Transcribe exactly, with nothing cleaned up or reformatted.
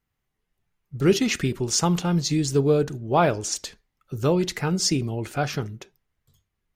British people sometimes use the word "whilst", though it can seem old-fashioned.